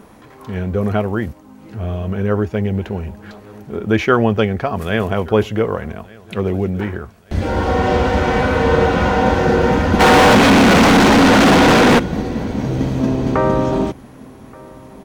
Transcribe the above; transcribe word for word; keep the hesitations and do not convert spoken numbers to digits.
and don't know how to read, um, and everything in between. They share one thing in common. They don't have a place to go right now, or they wouldn't be here.